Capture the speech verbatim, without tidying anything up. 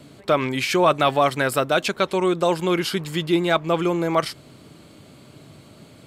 Там еще одна важная задача, которую должно решить введение обновленной маршрутной